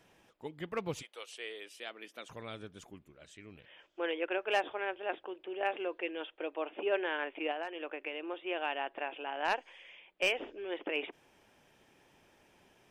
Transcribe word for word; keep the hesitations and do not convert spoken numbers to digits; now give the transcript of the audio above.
¿Con qué propósito se, se abren estas jornadas de Tesculturas, Irune? Bueno, yo creo que las jornadas de las culturas lo que nos proporciona al ciudadano y lo que queremos llegar a trasladar es nuestra historia.